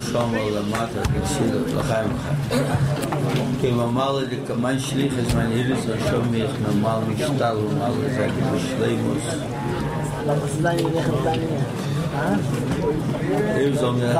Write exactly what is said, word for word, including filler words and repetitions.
שלמה למטה, כצילות לחיים חיים. כי ממלא לכמן שליח את מנהירס רשום איך ממל משתל ומל לזגת בשלימוס. למה סדני ילך את דניה? אה? אם זו